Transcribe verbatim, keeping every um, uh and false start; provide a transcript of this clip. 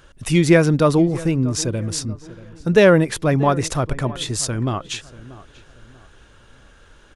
Enthusiasm does all things, said Emerson, and therein explain why this type accomplishes so much.